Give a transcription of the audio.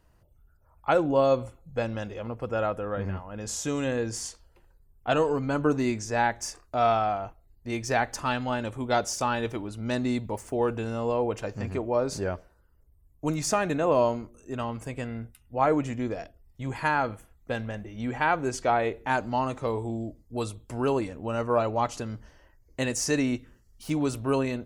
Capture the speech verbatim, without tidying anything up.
I love Ben Mendy. I'm going to put that out there right mm-hmm. now. And as soon as I don't remember the exact uh, the exact timeline of who got signed, if it was Mendy before Danilo, which I think mm-hmm. it was. Yeah. When you sign Danilo, I'm, you know, I'm thinking, why would you do that? You have Ben Mendy. You have this guy at Monaco who was brilliant. Whenever I watched him, and at City, he was brilliant